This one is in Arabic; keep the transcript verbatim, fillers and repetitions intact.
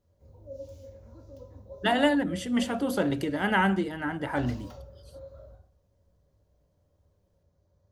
لا لا لا، مش مش هتوصل لكده. انا عندي انا عندي حل ليه.